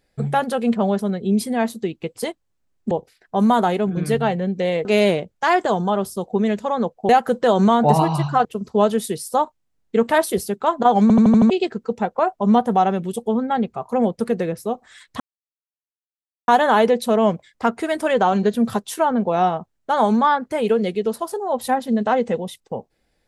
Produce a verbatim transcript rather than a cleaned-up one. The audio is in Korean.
극단적인 경우에서는 임신을 할 수도 있겠지? 뭐, 엄마, 나 이런 문제가 음. 있는데, 그게 딸 대 엄마로서 고민을 털어놓고, 내가 그때 엄마한테 솔직하게 와, 좀 도와줄 수 있어? 이렇게 할 수 있을까? 나 엄마 이게 급급할걸? 엄마한테 말하면 무조건 혼나니까. 그럼 어떻게 되겠어? 다른 아이들처럼 다큐멘터리 나오는데 좀 가출하는 거야. 난 엄마한테 이런 얘기도 서슴없이 할 수 있는 딸이 되고 싶어.